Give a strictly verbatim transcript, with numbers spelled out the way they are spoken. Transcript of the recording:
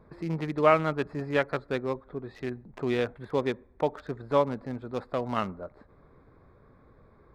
To jest indywidualna decyzja każdego, który się czuje w cudzysłowie pokrzywdzony tym, że dostał mandat.